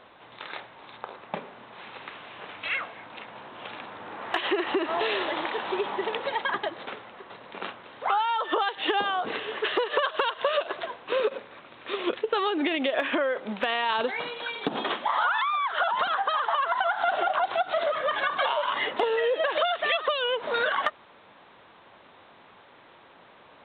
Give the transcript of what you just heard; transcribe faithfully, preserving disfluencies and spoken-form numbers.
Oh, watch out! Someone's gonna get hurt bad.